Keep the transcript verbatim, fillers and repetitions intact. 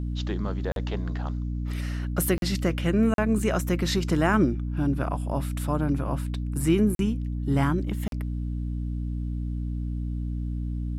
Geschichte immer wieder erkennen kann. Aus der Geschichte erkennen, sagen Sie, aus der Geschichte lernen, hören wir auch oft, fordern wir oft. Sehen Sie Lerneffekte?